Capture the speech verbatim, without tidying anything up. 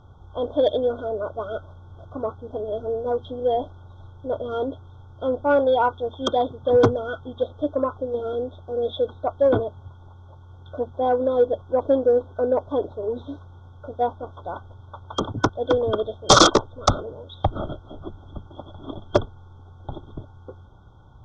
and put it in your hand like that. Come off and put it in your hand, and they'll chew the nut in your hand. And finally, after a few days of doing that, you just pick them up in your hand, and they should stop doing it. Because they'll know that your fingers are not pencils, because they're softer. They do know the difference between smart animals.